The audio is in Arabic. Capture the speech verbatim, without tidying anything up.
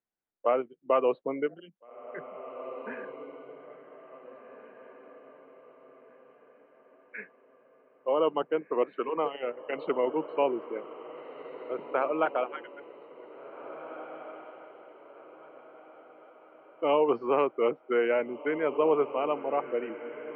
بعد بعد عثمان ديمبلي. هو لما كان في برشلونة ما كانش موجود خالص يعني. بس هقول لك على حاجة تانية. اه بالظبط، بس يعني الدنيا ظبطت معاه لما راح باريس.